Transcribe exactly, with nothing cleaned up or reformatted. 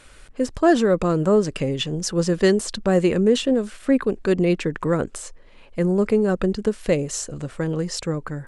His pleasure upon those occasions was evinced by the emission of frequent good-natured grunts in looking up into the face of the friendly stroker.